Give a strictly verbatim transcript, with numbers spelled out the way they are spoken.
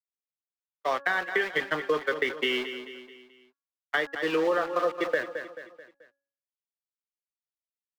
ก่อนหน้านี้เรื่องเห็นทำตัวปกติดีใครจะไปรู้ล่ะว่าเขาคิดแบบ